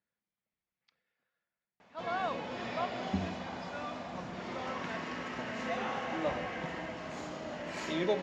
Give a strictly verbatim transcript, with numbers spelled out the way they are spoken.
Hello, welcome to this episode of Love. Love.